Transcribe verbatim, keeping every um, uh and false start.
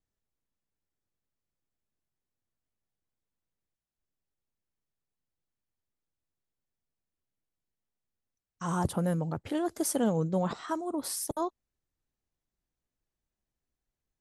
아, 저는 뭔가 필라테스라는 운동을 함으로써